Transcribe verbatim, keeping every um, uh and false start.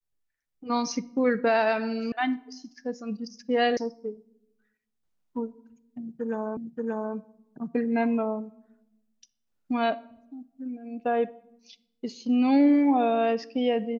Non, c'est cool. Bah, hum, Allemagne aussi très industrielle. Ça, c'est cool. Un peu la, un peu la- un peu le même, euh, ouais, un peu le même vibe. Et sinon, euh, est-ce qu'il y a des